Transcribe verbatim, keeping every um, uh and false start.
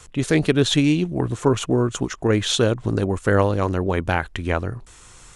Do you think it is he? Were the first words which Grace said when they were fairly on their way back together.